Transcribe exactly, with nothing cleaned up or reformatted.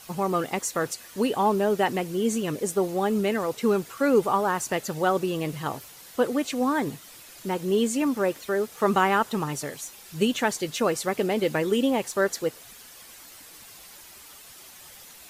hormone experts, we all know that magnesium is the one mineral to improve all aspects of well-being and health. But which one? Magnesium Breakthrough from Bioptimizers, the trusted choice recommended by leading experts with